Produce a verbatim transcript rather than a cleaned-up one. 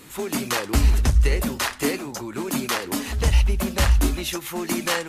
شوفوا لي مالو بدالو بدالو قولوا لي مالو لا حبيبي ما حبيبي شوفوا لي مالو